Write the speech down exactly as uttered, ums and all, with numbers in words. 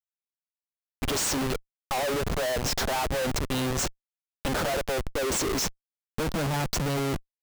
You just see all your friends traveling to these incredible places. Or perhaps they